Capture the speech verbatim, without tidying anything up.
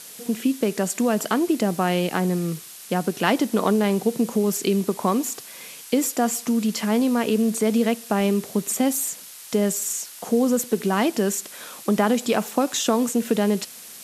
Ein Feedback, das du als Anbieter bei einem ja, begleiteten Online-Gruppenkurs eben bekommst, ist, dass du die Teilnehmer eben sehr direkt beim Prozess des Kurses begleitest und dadurch die Erfolgschancen für deine